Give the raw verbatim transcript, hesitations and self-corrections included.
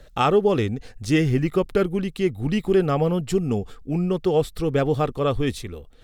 আরও বলেন যে, হেলিকপ্টারগুলিকে গুলি করে নামানোর জন্য উন্নত অস্ত্র ব্যবহার করা হয়েছিল।